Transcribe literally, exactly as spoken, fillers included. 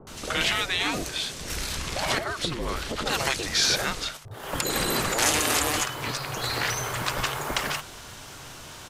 Because you're the youngest. Why hurt somebody? That doesn't make any sense.